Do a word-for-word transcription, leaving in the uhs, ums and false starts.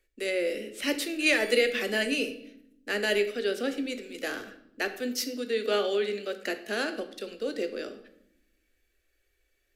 네, 사춘기 아들의 반항이 나날이 커져서 힘이 듭니다. 나쁜 친구들과 어울리는 것 같아 걱정도 되고요.